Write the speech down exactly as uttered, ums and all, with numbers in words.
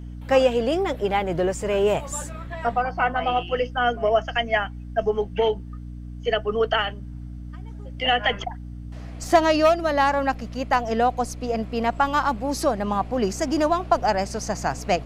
Kaya hiling ng ina ni Dolores Reyes. Para sana mga pulis na nagbawa sa kanya, na bumugbog, sinabunutan, tinatadya. Sa ngayon, wala raw nakikita ang Ilocos P N P na pang-aabuso ng mga pulis sa ginawang pag-aresto sa suspect.